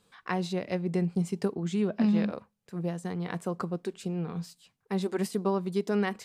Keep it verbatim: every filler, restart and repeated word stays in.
a že evidentne si to užíva, mm-hmm. že to viazanie a celkovo tú činnosť. A že proste bolo vidieť to nadšenie